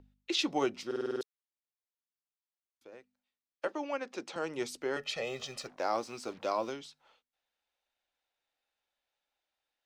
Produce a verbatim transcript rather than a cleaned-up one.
It's your boy Drew. Ever wanted to turn your spare change into thousands of dollars?